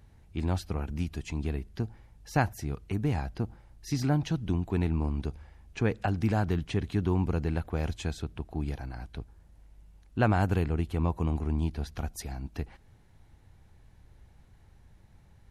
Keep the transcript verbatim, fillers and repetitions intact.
Il nostro ardito cinghialetto, sazio e beato, si slanciò dunque nel mondo, cioè al di là del cerchio d'ombra della quercia sotto cui era nato. La madre lo richiamò con un grugnito straziante.